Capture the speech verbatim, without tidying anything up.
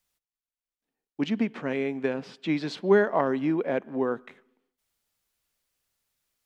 Would you be praying this? Jesus, where are you at work?